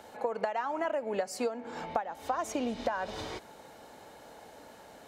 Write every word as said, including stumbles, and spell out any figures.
acordará una regulación para facilitar